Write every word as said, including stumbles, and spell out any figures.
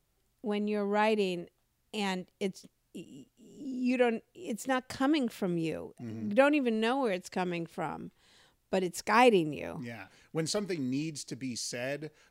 when you're writing and it's you don't it's not coming from you. Mm-hmm. You don't even know where it's coming from, but it's guiding you. Yeah. When something needs to be said,